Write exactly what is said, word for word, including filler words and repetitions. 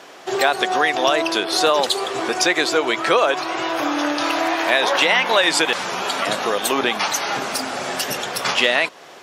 Got the green light to sell the tickets that we could as Jang lays it in after eluding Jang.